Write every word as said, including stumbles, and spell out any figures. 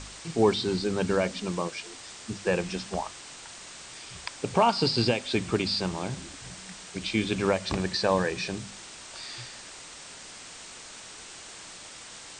forces in the direction of motion instead of just one. The process is actually pretty similar. We choose a direction of acceleration.